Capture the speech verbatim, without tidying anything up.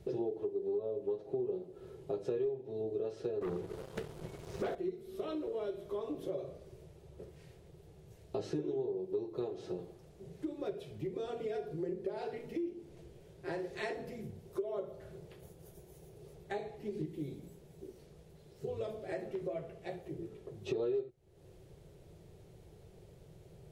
округа была Мадхура, а царем был Уграсена. А сын его был Камса. Too much demoniac mentality and anti-God activity, full of anti-God activity. Человек